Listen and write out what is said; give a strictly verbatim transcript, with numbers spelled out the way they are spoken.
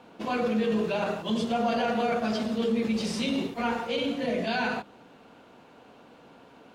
Para o primeiro lugar, vamos trabalhar agora a partir de dois mil e vinte e cinco para entregar